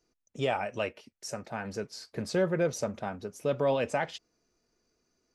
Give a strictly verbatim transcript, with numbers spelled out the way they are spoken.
Yeah, like sometimes it's conservative, sometimes it's liberal. It's actually